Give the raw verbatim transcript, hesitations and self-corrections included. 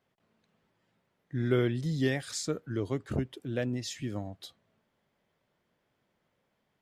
Le Lierse le recrute l'année suivante.